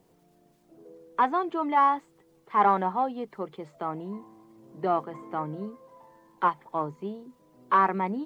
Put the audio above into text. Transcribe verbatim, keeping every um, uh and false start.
از آن جمله است ترانه‌های ترکستانی، داغستانی، قفقازی، ارمنی